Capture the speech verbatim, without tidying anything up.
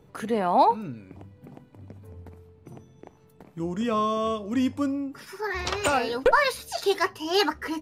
그래요? 음. 요리야, 우리 이쁜. 그래. 딸. 오빠의 수지 개 같아. 막 그랬.